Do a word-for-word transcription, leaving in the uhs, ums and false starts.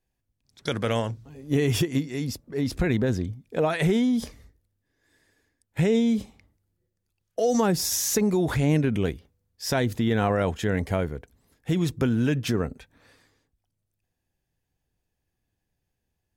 He's got a bit on. Yeah, he, he's he's pretty busy. Like he he almost single-handedly saved the N R L during COVID. He was belligerent.